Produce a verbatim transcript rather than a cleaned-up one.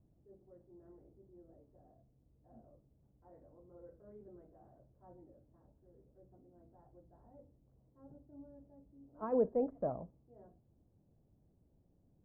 this working memory to do like a, a I don't know, a motor, or even like a cognitive task or, or something like that. Would that have a similar effect? I would think so. Yeah.